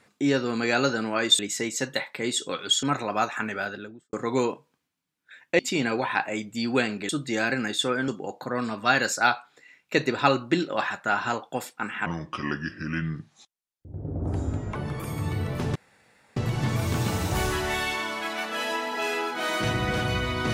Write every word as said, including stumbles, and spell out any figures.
iyadoo magaaladan oo ay lisay saddex case oo cusub mar labaad xanibaad lagu soo rogo China waxa ay diiwaan gasho diyaarinayso in oo coronavirus ah kadib hal bil oo xataa hal qof aan xanuunka laga helin